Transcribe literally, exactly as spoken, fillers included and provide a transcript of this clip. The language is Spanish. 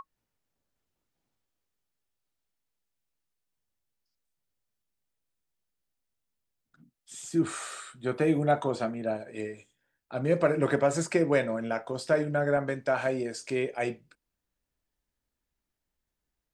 Sí, uf, yo te digo una cosa, mira, eh, a mí me parece, lo que pasa es que, bueno, en la costa hay una gran ventaja y es que hay